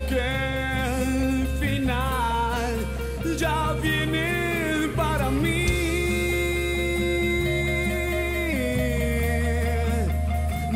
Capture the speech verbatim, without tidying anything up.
Que el final ya viene para mí.